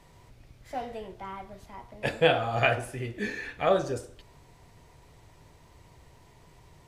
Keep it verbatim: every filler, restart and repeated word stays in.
Something bad was happening. Oh, I see. I was just